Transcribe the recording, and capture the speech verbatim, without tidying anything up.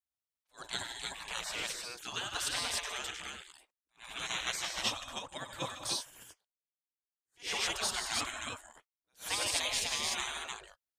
For applications, the lab is going to or course. Be sure to start over.